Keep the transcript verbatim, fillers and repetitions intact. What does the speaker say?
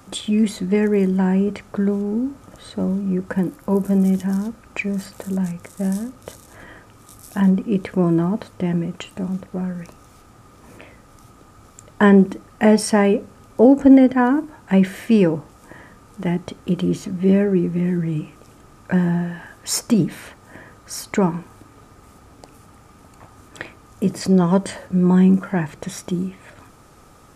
Use very light glue, so you can open it up just like that, and it will not damage, don't worry. And as I open it up, I feel that it is very, very uh, stiff, strong. It's not Minecraft stiff.